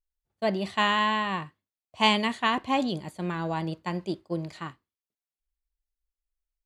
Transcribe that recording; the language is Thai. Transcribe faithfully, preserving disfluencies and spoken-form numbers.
สวัสดีค่ะแพรนะคะแพทย์หญิงอัศมาวานิชตันติกุลค่ะ